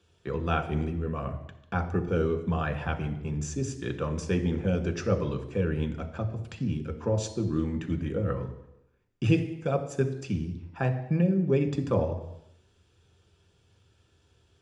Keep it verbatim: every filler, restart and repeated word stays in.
Bill laughingly remarked, apropos of my having insisted on saving her the trouble of carrying a cup of tea across the room to the Earl. If cups of tea had no weight at all.